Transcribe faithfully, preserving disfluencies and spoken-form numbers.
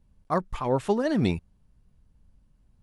our powerful enemy.